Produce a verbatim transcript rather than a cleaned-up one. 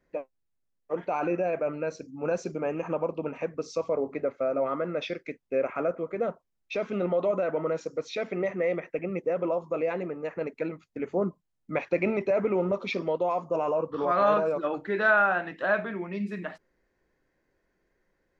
قلت عليه ده يبقى مناسب مناسب بما ان احنا برضو بنحب السفر وكده، فلو عملنا شركة رحلات وكده شايف ان الموضوع ده هيبقى مناسب. بس شايف ان احنا ايه محتاجين نتقابل افضل، يعني من ان احنا نتكلم في التليفون. محتاجين نتقابل ونناقش الموضوع افضل على ارض الواقع. ايه خلاص رأيك؟ لو كده نتقابل وننزل نحسب